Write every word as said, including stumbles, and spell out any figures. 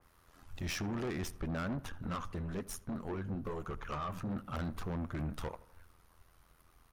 Die Schule ist benannt nach dem letzten Oldenburger Grafen Anton Günther.